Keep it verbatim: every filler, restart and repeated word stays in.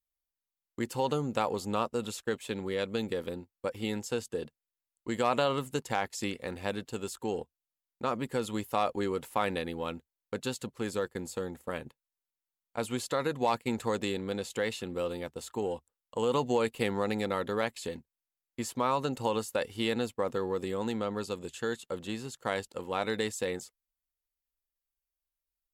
We told him that was not the description we had been given, but he insisted. We got out of the taxi and headed to the school, not because we thought we would find anyone, but just to please our concerned friend. As we started walking toward the administration building at the school, a little boy came running in our direction. He smiled and told us that he and his brother were the only members of the Church of Jesus Christ of Latter-day Saints